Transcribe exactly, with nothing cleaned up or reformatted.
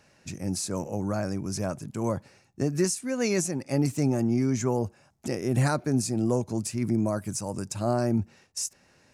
And so O'Reilly was out the door. This really isn't anything unusual. It happens in local T V markets all the time.